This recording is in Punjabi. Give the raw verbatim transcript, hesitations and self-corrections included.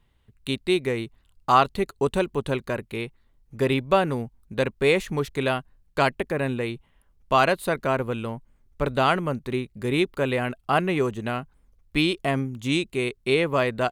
ਕੀਤੀ ਗਈ ਆਰਥਿਕ ਉਥਲ ਪੁਥਲ ਕਰਕੇ ਗ਼ਰੀਬਾਂ ਨੂੰ ਦਰਪੇਸ਼ ਮੁਸ਼ਕਿਲਾਂ ਘੱਟ ਕਰਨ ਲਈ ਭਾਰਤ ਸਰਕਾਰ ਵੱਲੋਂ ਪ੍ਰਧਾਨ ਮੰਤਰੀ ਗ਼ਰੀਬ ਕਲਿਆਣ ਅੰਨ ਯੋਜਨਾ P M G K A Y the